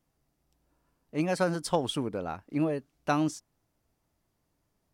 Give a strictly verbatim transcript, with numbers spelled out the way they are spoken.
应该算是凑数的啦，因为当时